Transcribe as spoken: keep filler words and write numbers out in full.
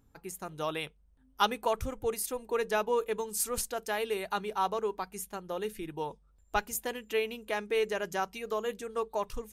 পাকিস্তান দলে। আমি কঠোর পরিশ্রম করে যাব এবং স্রষ্টা চাইলে আমি আবারও পাকিস্তান দলে ফিরব। পাকিস্তানের ট্রেনিং ক্যাম্পে যারা জাতীয় দলের জন্য কঠোর